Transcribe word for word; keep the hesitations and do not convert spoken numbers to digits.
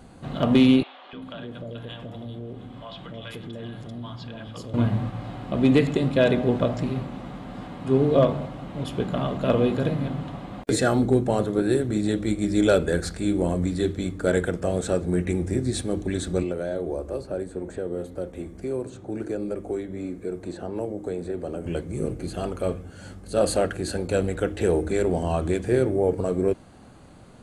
अभी जो कार्यकर्ता हैं वो हॉस्पिटलाइज्ड हैं, वहाँ से रेफर हुए हैं। अभी देखते हैं क्या रिपोर्ट आती है, जो होगा उस पर कार्रवाई करेंगे। शाम को पाँच बजे बीजेपी की जिला अध्यक्ष की वहाँ बीजेपी कार्यकर्ताओं के साथ मीटिंग थी, जिसमें पुलिस बल लगाया हुआ था। सारी सुरक्षा व्यवस्था ठीक थी और स्कूल के अंदर कोई भी फिर किसानों को कहीं से भनक लगी और किसान का पचास साठ की संख्या में इकट्ठे होकर वहाँ आगे थे और वो अपना विरोध